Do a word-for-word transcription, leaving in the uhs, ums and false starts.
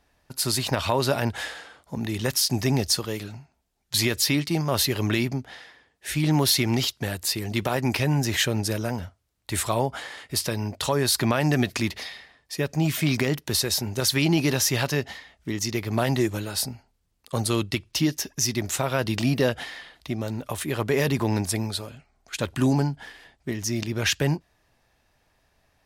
zu sich nach Hause ein, um die letzten Dinge zu regeln. Sie erzählt ihm aus ihrem Leben. Viel muss sie ihm nicht mehr erzählen. Die beiden kennen sich schon sehr lange. Die Frau ist ein treues Gemeindemitglied. Sie hat nie viel Geld besessen. Das wenige, das sie hatte, will sie der Gemeinde überlassen. Und so diktiert sie dem Pfarrer die Lieder, die man auf ihrer Beerdigung singen soll. Statt Blumen will sie lieber spenden.